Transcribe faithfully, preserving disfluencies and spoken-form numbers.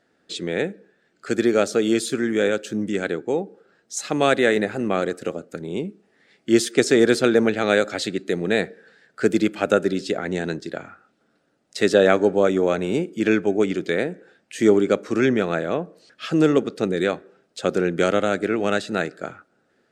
심에 그들이 가서 예수를 위하여 준비하려고 사마리아인의 한 마을에 들어갔더니 예수께서 예루살렘을 향하여 가시기 때문에 그들이 받아들이지 아니하는지라. 제자 야고보와 요한이 이를 보고 이르되 주여 우리가 불을 명하여 하늘로부터 내려 저들을 멸하라 하기를 원하시나이까.